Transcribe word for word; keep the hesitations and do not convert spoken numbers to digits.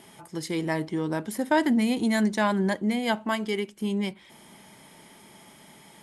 farklı şeyler diyorlar. Bu sefer de neye inanacağını, ne ne yapman gerektiğini